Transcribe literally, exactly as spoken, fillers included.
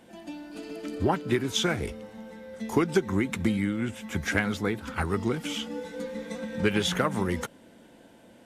What did it say? Could the Greek be used to translate hieroglyphs? The discovery